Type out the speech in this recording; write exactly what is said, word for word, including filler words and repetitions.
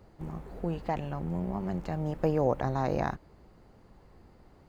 มาคุยกันแล้วมึงว่ามันจะมีประโยชน์อะไรอะ